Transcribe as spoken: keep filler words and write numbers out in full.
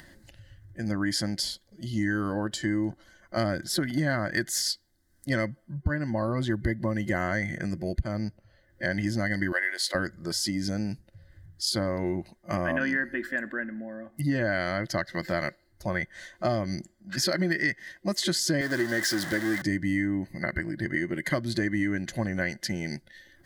in the recent year or two. Uh, so yeah, it's, you know, Brandon Morrow's your big money guy in the bullpen, and he's not going to be ready to start the season. So um, I know you're a big fan of Brandon Morrow. Yeah, I've talked about that plenty. Um, so I mean, it, let's just say that he makes his big league debut, not big league debut, but a Cubs debut in twenty nineteen.